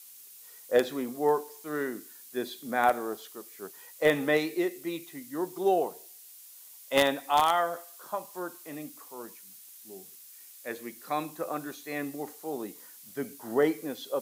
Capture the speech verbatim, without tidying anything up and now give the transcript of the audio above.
as we work through this matter of Scripture. And may it be to your glory and our comfort and encouragement, Lord, as we come to understand more fully the greatness of